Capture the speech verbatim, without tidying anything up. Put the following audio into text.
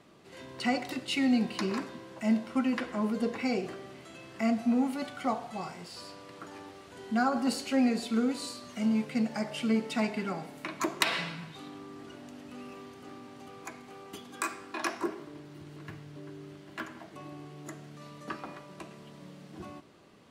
Take the tuning key and put it over the peg and move it clockwise. Now the string is loose and you can actually take it off.